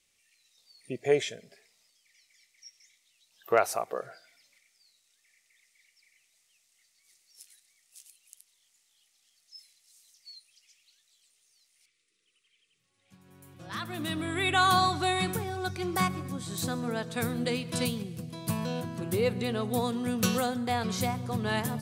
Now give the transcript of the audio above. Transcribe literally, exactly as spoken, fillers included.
Be patient. Grasshopper. I remember it all very well. Looking back, it was the summer I turned eighteen. We lived in a one-room run-down shack on the outside.